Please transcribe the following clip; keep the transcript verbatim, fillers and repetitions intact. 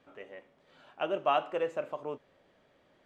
हैं। अगर बात करें सर फखरुद्दीन